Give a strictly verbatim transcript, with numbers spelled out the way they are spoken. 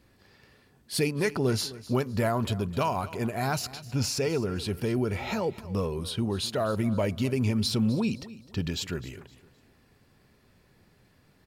Saint Nicholas went down to the dock and asked the sailors if they would help those who were starving by giving him some wheat to distribute.